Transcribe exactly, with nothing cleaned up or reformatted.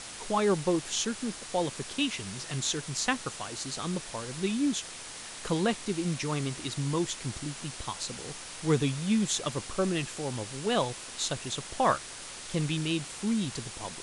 require both certain qualifications and certain sacrifices on the part of the user. Collective enjoyment is most completely possible where the use of a permanent form of wealth, such as a park, can be made free to the public.